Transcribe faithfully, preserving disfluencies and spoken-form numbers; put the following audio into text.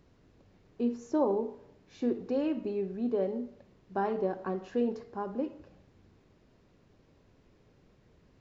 if so should they be ridden by the untrained public